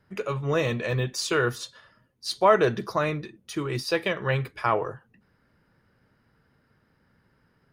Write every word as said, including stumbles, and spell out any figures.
of land and its serfs, Sparta declined to a second-rank power.